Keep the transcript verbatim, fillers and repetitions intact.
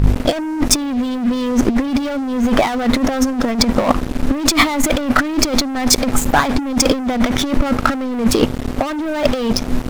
M T V Video Music Award twenty twenty-four, which has created much excitement in the K-pop community. On July eighth,